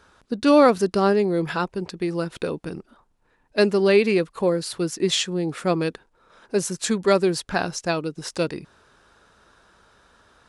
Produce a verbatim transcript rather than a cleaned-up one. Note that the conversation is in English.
The door of the dining room happened to be left open, and the lady, of course, was issuing from it as the two brothers passed out of the study.